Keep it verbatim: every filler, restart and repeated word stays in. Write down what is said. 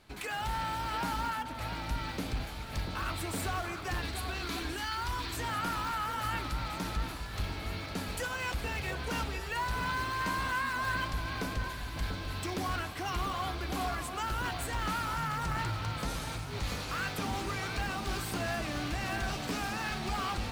God, I'm so sorry that it's been a long time. Do you think it will be long? Don't wanna come before it's my time. I don't remember saying anything wrong.